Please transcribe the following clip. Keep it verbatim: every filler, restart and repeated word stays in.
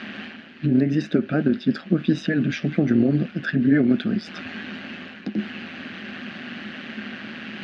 Il n'existe pas de titre officiel de champion du monde attribué aux motoristes.